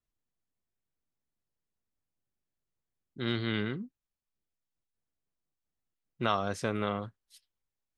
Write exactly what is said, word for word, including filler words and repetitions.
Ujú. No, eso no.